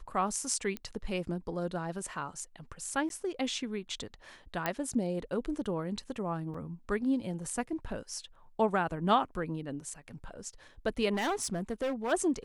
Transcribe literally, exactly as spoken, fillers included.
crossed the street to the pavement below Diva's house, and precisely as she reached it, Diva's maid opened the door into the drawing room, bringing in the second post, or rather not bringing in the second post, but the announcement that there wasn't